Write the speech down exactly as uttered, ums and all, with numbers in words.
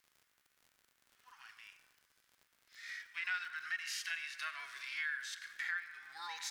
What do I mean? We know there have been many studies done over the years comparing the world's